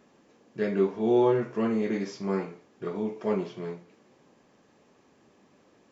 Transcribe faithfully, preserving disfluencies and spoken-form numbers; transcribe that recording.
then the whole prawn area is mine the whole pond is mine